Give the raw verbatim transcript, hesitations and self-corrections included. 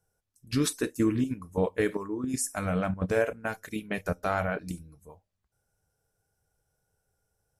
Ĝuste tiu lingvo evoluis al la moderna krime-tatara lingvo.